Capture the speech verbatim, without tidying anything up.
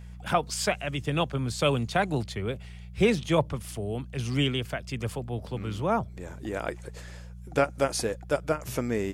helped set everything up and was so integral to it, his drop of form has really affected the football club mm. as well. Yeah, yeah, I, that that's it. That that for me